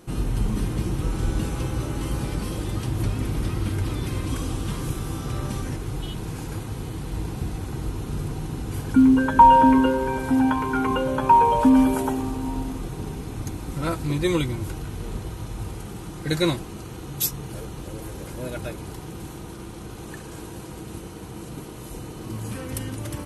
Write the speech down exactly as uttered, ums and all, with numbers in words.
നിതിൻ വിളിക്കുന്നു, എടുക്കണോ? കട്ടാക്കി.